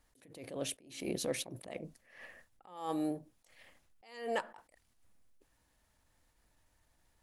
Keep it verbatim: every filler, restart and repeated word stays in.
particular species or something. Um, and